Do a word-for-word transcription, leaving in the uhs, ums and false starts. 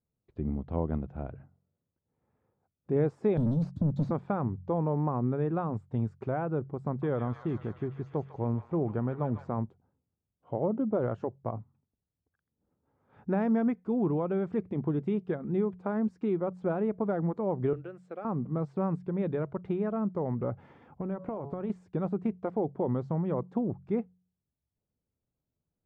flyktingmottagandet här. Det är senast tjugohundrafemton och mannen i landstingskläder på Sankt Görans kyrkakut i Stockholm frågar mig långsamt: har du börjat shoppa? Nej, men jag är mycket oroad över flyktingpolitiken. New York Times skriver att Sverige är på väg mot avgrundens rand, men svenska medier rapporterar inte om det. Och när jag pratar om riskerna så tittar folk på mig som om jag är tokig.